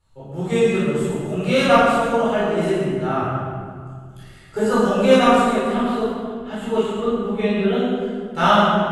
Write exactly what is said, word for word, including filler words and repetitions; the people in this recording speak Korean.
무게인들 모시고 공개 방식으로 할 예정입니다. 그래서 공개 방식에 참석하시고 싶은 무게인들은 다음